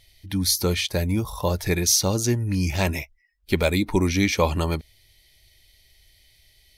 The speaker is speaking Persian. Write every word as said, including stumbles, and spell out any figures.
دوست داشتنی و خاطره ساز میهنه که برای پروژه شاهنامه